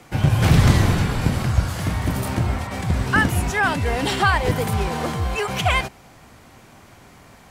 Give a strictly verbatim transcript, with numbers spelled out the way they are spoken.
I'm stronger and hotter than you. You can't...